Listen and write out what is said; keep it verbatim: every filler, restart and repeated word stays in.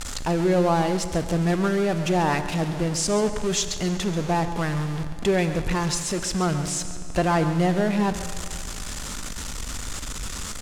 I realized that the memory of Jack had been so pushed into the background during the past six months that I never had